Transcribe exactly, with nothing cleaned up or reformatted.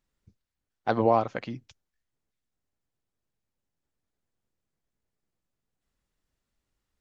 حابب اعرف اكيد.